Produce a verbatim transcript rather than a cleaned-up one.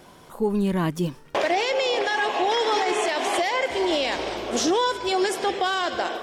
Верховній Раді. Премії нараховувалися в серпні, в жовтні, в листопаді.